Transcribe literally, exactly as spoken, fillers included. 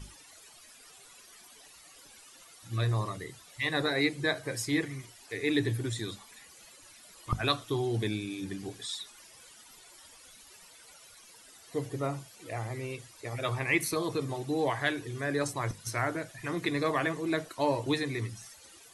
الله ينور عليك. هنا بقى يبدأ تأثير قلة الفلوس يظهر وعلاقته بال- بالبؤس. شفت بقى؟ يعني يعني لو هنعيد صياغة الموضوع، هل المال يصنع السعادة؟ احنا ممكن نجاوب عليه ونقول لك اه within limits.